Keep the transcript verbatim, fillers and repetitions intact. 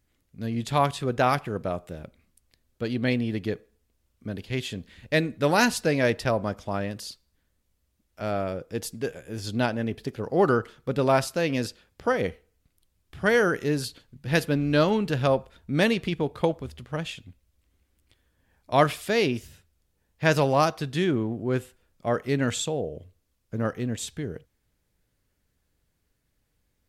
Now, you talk to a doctor about that, but you may need to get medication. And the last thing I tell my clients, uh, it's this is not in any particular order, but the last thing is pray. Prayer is has been known to help many people cope with depression. Our faith has a lot to do with our inner soul and our inner spirit.